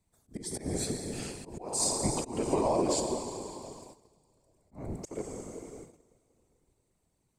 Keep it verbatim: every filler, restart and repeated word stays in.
these things of what's included in all this.